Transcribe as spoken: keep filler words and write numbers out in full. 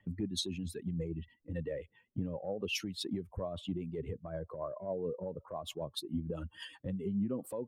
of good decisions that you made in a day. You know, all the streets that you've crossed, you didn't get hit by a car, all the, all the crosswalks that you've done. And, and you don't focus